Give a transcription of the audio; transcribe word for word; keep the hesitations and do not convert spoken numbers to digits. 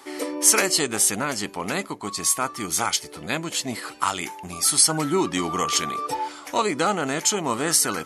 Sreća je da se nađe poneko ko će stati u zaštitu nemoćnih, ali nisu samo ljudi ugroženi. Ovih dana ne čujemo vesele